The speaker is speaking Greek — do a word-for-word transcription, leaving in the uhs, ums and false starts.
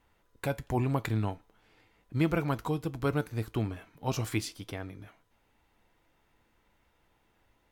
κάτι πολύ μακρινό. Μια πραγματικότητα που πρέπει να τη δεχτούμε, όσο αφύσικη και αν είναι.